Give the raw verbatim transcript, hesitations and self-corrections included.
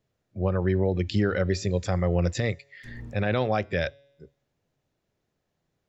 want to reroll the gear every single time I want to tank. And I don't like that.